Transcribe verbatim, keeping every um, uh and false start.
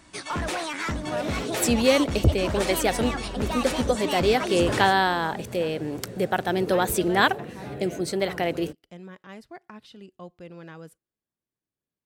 Si bien, este, como te decía, son distintos tipos de tareas que cada este, departamento va a asignar en función de las características.